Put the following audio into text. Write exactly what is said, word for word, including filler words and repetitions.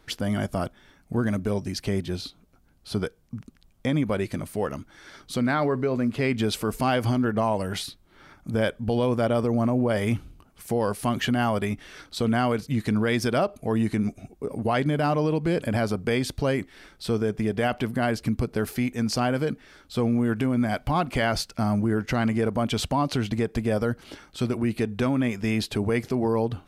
thing. And I thought, we're going to build these cages so that anybody can afford them. So now we're building cages for five hundred dollars that blow that other one away for functionality. So now it's, you can raise it up or you can widen it out a little bit. It has a base plate so that the adaptive guys can put their feet inside of it. So when we were doing that podcast, um, we were trying to get a bunch of sponsors to get together so that we could donate these to Wake the World